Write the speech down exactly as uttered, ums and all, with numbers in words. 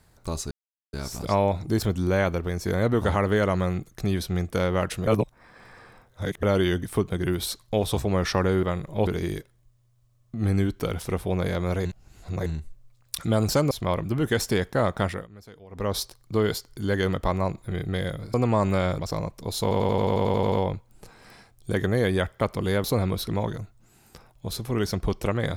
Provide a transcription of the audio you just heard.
Alltså, jävla. Ja, det är som ett läder på insidan. Jag brukar ja. halvera med en kniv som inte är värd så mycket. Det är ju fullt med grus. Och så får man ju skörda ur den och i minuter för att få den jäveln ren. Mm. Men sen då smör, då brukar jag steka kanske med sig årbröst. Då lägger jag med pannan med, med sen när man eh, massa annat. Och så lägger ner hjärtat och lever så den här muskelmagen. Och så får du liksom puttra med.